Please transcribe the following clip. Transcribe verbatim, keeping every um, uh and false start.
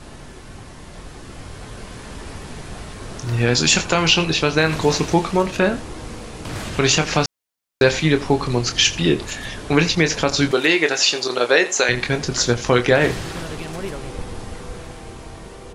Ja, also ich habe damals schon, ich war sehr ein großer Pokémon-Fan und ich habe fast sehr viele Pokémons gespielt. Und wenn ich mir jetzt gerade so überlege, dass ich in so einer Welt sein könnte, das wäre voll geil.